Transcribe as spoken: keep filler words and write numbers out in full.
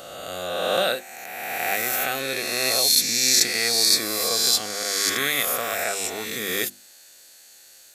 Uh, I found that it helps me to be able to focus on doing it. Felt like I was working